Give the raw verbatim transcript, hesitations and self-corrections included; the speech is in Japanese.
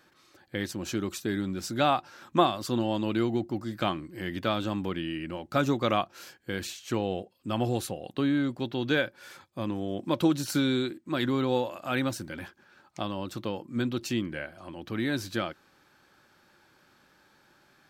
いつも収録しているんですが、まあ、そのあの両国国技館、えー、ギタージャンボリーの会場から、えー、視聴生放送ということで、あの、まあ、当日、まあ、いろいろありますんでね、あのちょっと面倒ちいんで、あのとりあえずじゃあ